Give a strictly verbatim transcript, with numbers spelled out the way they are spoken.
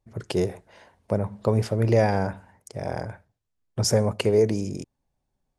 porque, bueno, con mi familia ya no sabemos qué ver y